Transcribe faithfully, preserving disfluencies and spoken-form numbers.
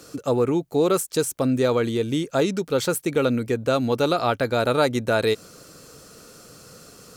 ಅವರು chorus chess ಪಂದ್ಯಾವಳಿಯಲ್ಲಿ ಐದು ಪ್ರಶಸ್ತಿಗಳನ್ನು ಗೆದ್ದ ಮೊದಲ ಆಟಗಾರರಾಗಿದ್ದಾರೆ.